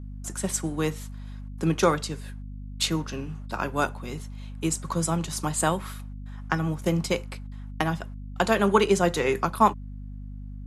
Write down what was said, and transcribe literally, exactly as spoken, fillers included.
successful with the majority of children that I work with is because I'm just myself and I'm authentic, and I I don't know what it is I do. I can't